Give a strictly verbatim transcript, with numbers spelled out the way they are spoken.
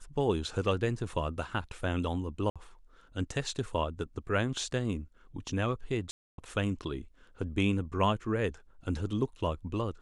Boys had identified the hat found on the bluff, and testified that the brown stain, which now appeared faintly, had been a bright red and had looked like blood.